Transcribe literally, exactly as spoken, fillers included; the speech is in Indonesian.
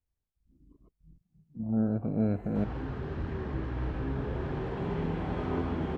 Mmm, mhm mhm.